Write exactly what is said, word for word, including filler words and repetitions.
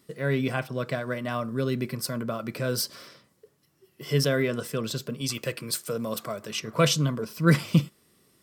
area you have to look at right now and really be concerned about, because his area of the field has just been easy pickings for the most part this year. Question number three.